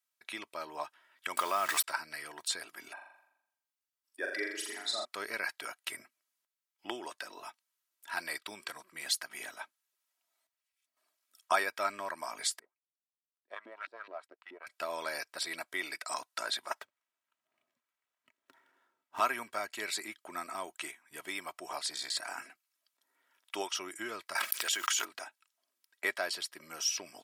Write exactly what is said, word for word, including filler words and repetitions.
kilpailua, jonka laadusta hän ei ollut selvillä. Ja tietysti hän saattoi erehtyäkin, luulotella. Hän ei tuntenut miestä vielä. Ajetaan normaalisti. Ei meillä sellaista kiirettä ole, että siinä pillit auttaisivat. Harjunpää kiersi ikkunan auki ja viima puhalsi sisään. Tuoksui yöltä ja syksyltä. Etäisesti myös sumu.